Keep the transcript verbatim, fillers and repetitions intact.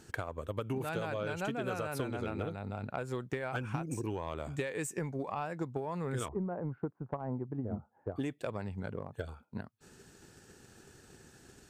gekapert, aber durfte, nein, nein, aber nein, steht nein, in der nein, Satzung nein, nein, drin. Nein, nein, nein, nein. Also der, Ein hat, der ist im Bual geboren und genau. ist immer im Schützenverein geblieben, ja, ja. lebt aber nicht mehr dort. Ja. Ja.